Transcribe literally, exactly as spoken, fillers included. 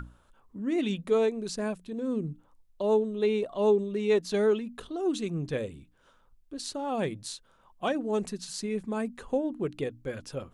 Really going this afternoon. Only, only it's early closing day. Besides, I wanted to see if my cold would get better.